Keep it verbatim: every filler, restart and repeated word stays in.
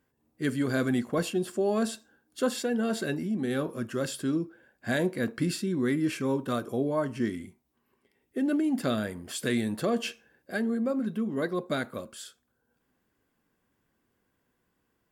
If you have any questions for us, just send us an email addressed to hank at p c radio show dot org. In the meantime, stay in touch and remember to do regular backups.